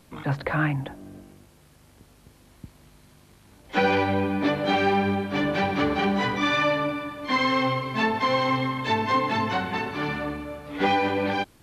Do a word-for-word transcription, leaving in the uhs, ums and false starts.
Just kind.